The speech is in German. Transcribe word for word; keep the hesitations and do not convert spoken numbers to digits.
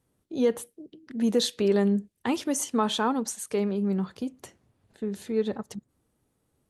jetzt wieder spielen. Eigentlich müsste ich mal schauen, ob es das Game irgendwie noch gibt. Für, für auf dem